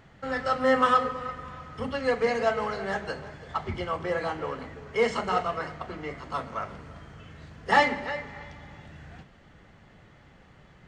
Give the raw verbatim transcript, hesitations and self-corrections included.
නැත්නම් මේ මහ පෘථිවිය බේර ගන්න ඕනේ නැද්ද? අපි කියනවා බේර ගන්න ඕනේ. ඒ සඳහා තමයි අපි මේ කතා කරන්නේ. දැන්